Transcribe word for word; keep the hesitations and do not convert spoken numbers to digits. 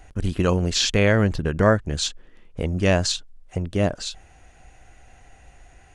but he could only stare into the darkness and guess and guess.